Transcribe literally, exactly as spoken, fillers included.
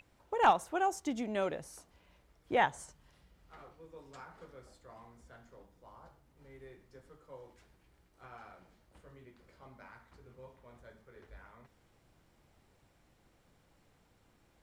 What else? What else did you notice? Yes? Uh, well, the lack of a strong central plot made it difficult uh, for me to come back to the book once I put it down.